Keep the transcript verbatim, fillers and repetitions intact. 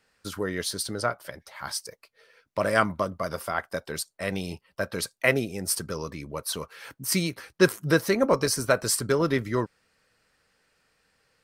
is where your system is at, fantastic. But I am bugged by the fact that there's any that there's any instability whatsoever. See, the the thing about this is that the stability of your